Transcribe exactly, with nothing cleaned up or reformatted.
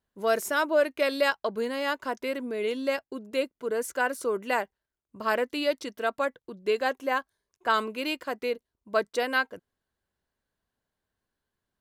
वर्सांभर केल्ल्या अभिनया खातीर मेळिल्ले उद्देग पुरस्कार सोडल्यार भारतीय चित्रपट उद्देगांतल्या कामगिरी खातीर बच्चनाक